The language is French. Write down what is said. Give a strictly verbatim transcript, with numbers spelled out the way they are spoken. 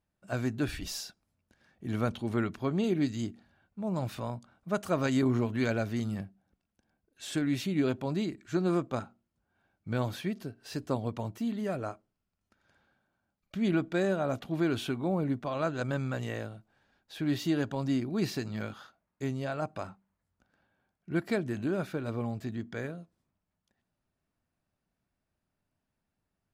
avait deux fils. Il vint trouver le premier et lui dit « Mon enfant, va travailler aujourd'hui à la vigne. » Celui-ci lui répondit « Je ne veux pas. » Mais ensuite, s'étant repenti, il y alla. Puis le père alla trouver le second et lui parla de la même manière. Celui-ci répondit « Oui, Seigneur », et n'y alla pas. Lequel des deux a fait la volonté du père ?